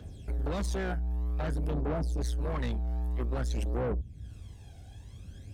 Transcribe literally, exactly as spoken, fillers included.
Blesser hasn't been blessed this morning, your blesser's broke.